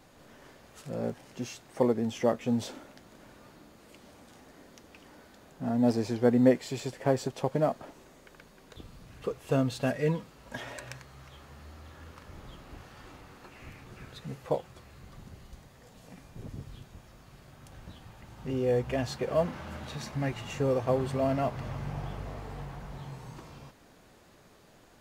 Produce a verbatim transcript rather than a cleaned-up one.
Uh, just follow the instructions, and as this is ready mixed, it's just a case of topping up. Put thermostat in. Just going to pop the uh, gasket on, just making sure the holes line up.